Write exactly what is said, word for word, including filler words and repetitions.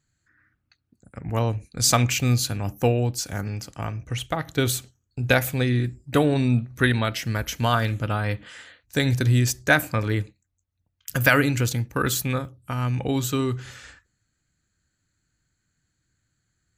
well, assumptions and our thoughts and um, perspectives definitely don't pretty much match mine, but I think that he is definitely a very interesting person. Um, also,